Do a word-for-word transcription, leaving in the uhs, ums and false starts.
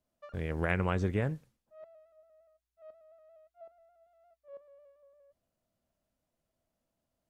Okay, randomize it again.